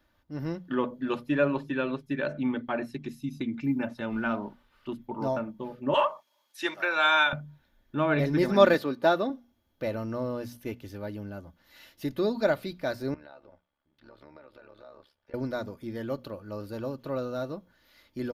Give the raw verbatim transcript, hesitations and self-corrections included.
Uh-huh. Lo, los tiras, los tiras, los tiras, y me parece que sí se inclina hacia un lado. Entonces, por lo no. tanto, ¿no? Siempre da... No, a ver, el mismo resultado, pero no es que, que se vaya a un lado. Si tú graficas de un lado los números de los dados de un dado y del otro los del otro lado y los